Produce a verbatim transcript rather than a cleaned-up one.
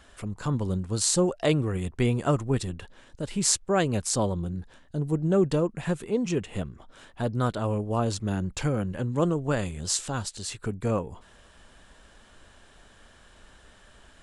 from Cumberland was so angry at being outwitted that he sprang at Solomon, and would no doubt have injured him, had not our wise man turned and run away as fast as he could go.